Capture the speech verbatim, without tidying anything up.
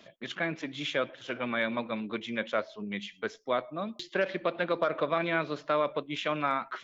Mieszkańcy dzisiaj od pierwszego maja mogą godzinę czasu mieć bezpłatną. W strefie płatnego parkowania została podniesiona kwota